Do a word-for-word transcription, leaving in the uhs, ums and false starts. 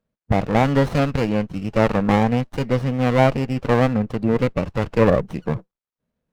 Parlando sempre di antichità romane, c'è da segnalare il ritrovamento di un reperto archeologico.